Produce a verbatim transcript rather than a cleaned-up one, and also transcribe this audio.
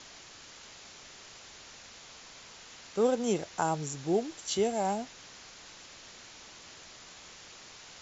турнир амс бум вчера